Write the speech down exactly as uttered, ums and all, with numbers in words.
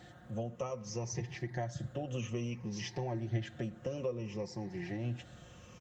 voltados a certificar se todos os veículos estão ali respeitando a legislação vigente.